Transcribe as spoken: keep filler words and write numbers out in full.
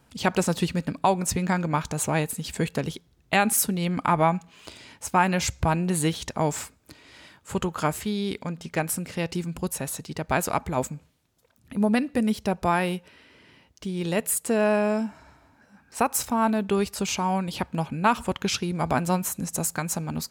Ich habe das natürlich mit einem Augenzwinkern gemacht, das war jetzt nicht fürchterlich ernst zu nehmen, aber es war eine spannende Sicht auf Fotografie und die ganzen kreativen Prozesse, die dabei so ablaufen. Im Moment bin ich dabei, die letzte Satzfahne durchzuschauen. Ich habe noch ein Nachwort geschrieben, aber ansonsten ist das ganze Manuskript